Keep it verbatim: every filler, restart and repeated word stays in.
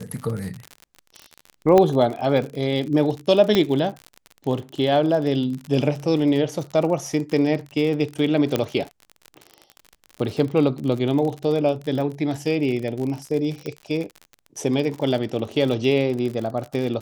de Rogue One. A ver, eh, me gustó la película porque habla del, del resto del universo Star Wars sin tener que destruir la mitología. Por ejemplo, lo, lo que no me gustó de la, de la última serie y de algunas series es que se meten con la mitología de los Jedi, de la parte de los